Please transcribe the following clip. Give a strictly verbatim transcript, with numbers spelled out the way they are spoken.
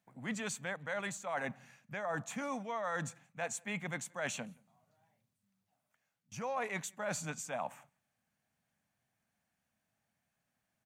We just barely started. There are two words that speak of expression. Joy expresses itself.